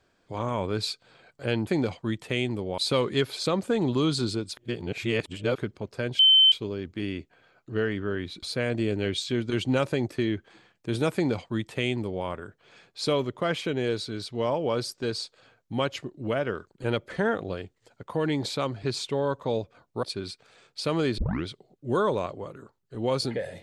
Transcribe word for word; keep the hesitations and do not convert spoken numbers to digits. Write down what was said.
Wow, this and thing to retain the water. So if something loses its fitness, that could potentially be very, very sandy, and there's there's nothing to there's nothing to retain the water. So the question is, is well, was this much wetter? And apparently, according to some historical records, some of these rivers were a lot wetter. It wasn't. Okay.